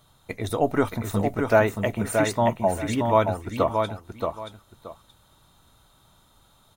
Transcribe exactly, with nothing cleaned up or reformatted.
Is de oprichting fan dy partij ek yn Fryslân al wiidweidich betocht.